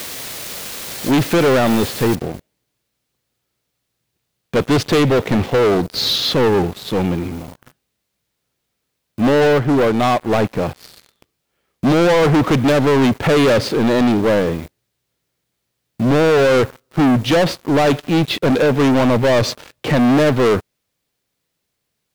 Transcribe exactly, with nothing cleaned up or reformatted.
We fit around this table. But this table can hold so, so many more. More who are not like us. More who could never repay us in any way. More who, just like each and every one of us, can never